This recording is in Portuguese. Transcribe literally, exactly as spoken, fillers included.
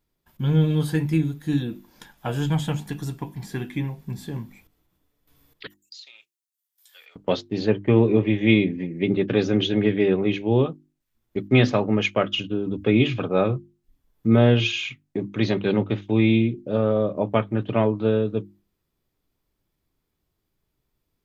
Mas no, no sentido que às vezes nós temos tanta coisa para conhecer aqui e não conhecemos. Sim. Eu posso dizer que eu, eu vivi vinte e três anos da minha vida em Lisboa. Eu conheço algumas partes do, do país, verdade, mas, eu, por exemplo, eu nunca fui ah, ao Parque Natural da, da